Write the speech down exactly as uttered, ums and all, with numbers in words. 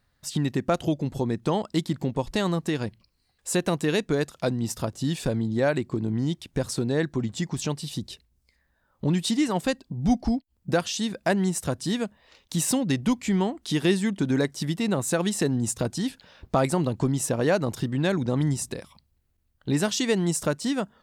s'il n'était pas trop compromettant et qu'il comportait un intérêt. Cet intérêt peut être administratif, familial, économique, personnel, politique ou scientifique. On utilise en fait beaucoup d'archives administratives qui sont des documents qui résultent de l'activité d'un service administratif, par exemple d'un commissariat, d'un tribunal ou d'un ministère. Les archives administratives